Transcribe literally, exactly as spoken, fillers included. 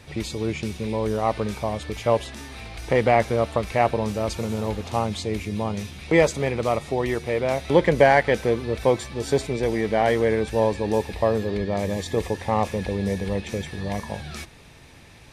P solution can lower your operating costs, which helps pay back the upfront capital investment and then over time saves you money. We estimated about a four-year payback. Looking back at the, the folks, the systems that we evaluated as well as the local partners that we evaluated, I still feel confident that we made the right choice for the Rockall.